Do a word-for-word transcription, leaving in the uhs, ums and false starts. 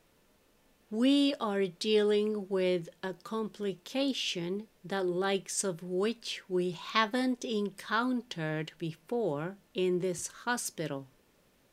We are dealing with a complication the likes of which we haven't encountered before in this hospital.